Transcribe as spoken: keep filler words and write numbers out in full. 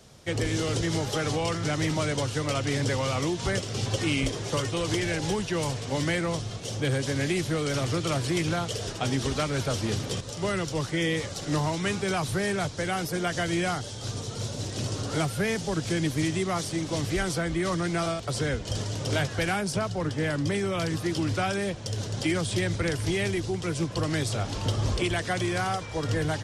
He tenido el mismo fervor, la misma devoción a la Virgen de Guadalupe y sobre todo vienen muchos gomeros desde Tenerife o de las otras islas a disfrutar de esta fiesta. Bueno, pues que nos aumente la fe, la esperanza y la caridad. La fe porque en definitiva sin confianza en Dios no hay nada que hacer. La esperanza porque en medio de las dificultades Dios siempre es fiel y cumple sus promesas. Y la caridad porque es la